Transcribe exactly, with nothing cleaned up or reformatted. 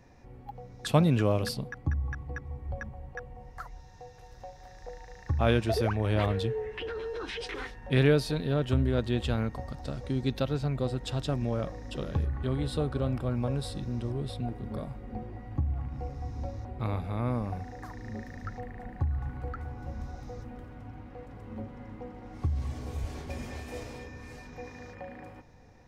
전인 줄 알았어. 알려주세요. 뭐 해야 하는지. 이래야 준비가 되지 않을 것 같다. 교육이 따뜻한 것을 찾아 모여줘야 해. 여기서 그런 걸 만들 수 있는 도구를 쓰는 걸까? 아하.